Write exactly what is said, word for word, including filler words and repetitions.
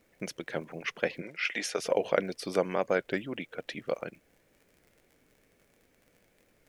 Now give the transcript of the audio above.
Schadensbekämpfung sprechen, schließt das auch eine Zusammenarbeit der Judikative ein.